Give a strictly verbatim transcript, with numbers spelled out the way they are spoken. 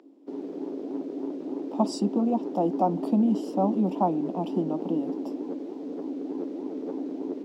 Posibiliadau damcaniaethol yw'r rhain ar hyn o bryd.